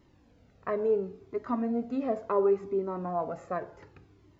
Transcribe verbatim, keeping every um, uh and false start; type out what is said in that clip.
I mean, the community has always been on our side.